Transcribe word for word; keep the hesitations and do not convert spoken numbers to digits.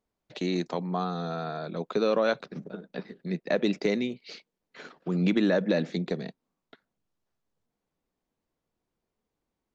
اكيد. طب ما لو كده إيه رأيك نبقى نتقابل تاني ونجيب اللي قبل ألفين كمان؟